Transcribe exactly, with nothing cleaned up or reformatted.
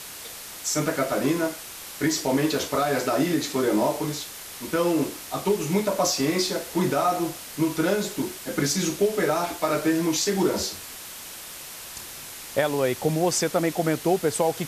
Santa Catarina, principalmente as praias da ilha de Florianópolis. Então, a todos muita paciência, cuidado, no trânsito é preciso cooperar para termos segurança. É, Lu, e como você também comentou, o pessoal que